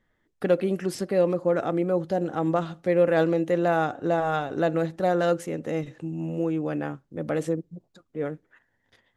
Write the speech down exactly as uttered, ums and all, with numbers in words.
Creo que incluso quedó mejor. A mí me gustan ambas, pero realmente la, la, la nuestra, la de Occidente, es muy buena. Me parece muy superior.